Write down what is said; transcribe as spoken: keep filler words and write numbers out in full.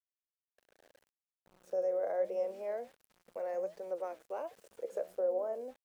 So they were already in here when I looked in the box last, except for one